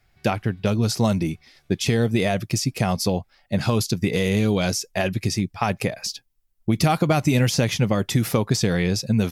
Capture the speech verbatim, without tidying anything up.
Doctor Douglas Lundy, the chair of the Advocacy Council and host of the A A O S Advocacy Podcast. We talk about the intersection of our two focus areas and the